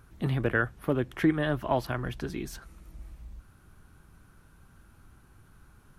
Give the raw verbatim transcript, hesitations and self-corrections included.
inhibitor for the treatment of Alzheimer's disease.